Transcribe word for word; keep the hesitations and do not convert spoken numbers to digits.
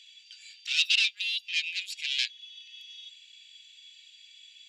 تقرب له للنمسك الله